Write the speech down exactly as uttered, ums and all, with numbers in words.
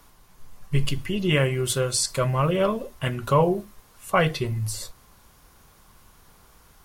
Wikipedia users Gamaliel and Go Phightins.